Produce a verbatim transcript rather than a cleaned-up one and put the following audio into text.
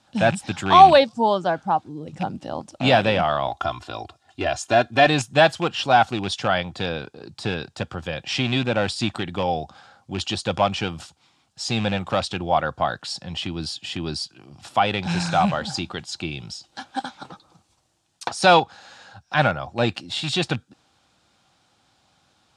That's the dream. All wave pools are probably cum-filled. Already. Yeah, they are all cum-filled. Yes, that that is that's what Schlafly was trying to to to prevent. She knew that our secret goal was just a bunch of semen encrusted water parks, and she was she was fighting to stop our secret schemes. So, I don't know. Like, she's just a